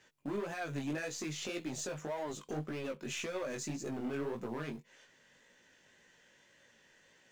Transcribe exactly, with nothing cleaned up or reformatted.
We will have the United States Champion Seth Rollins opening up the show as he's in the middle of the ring.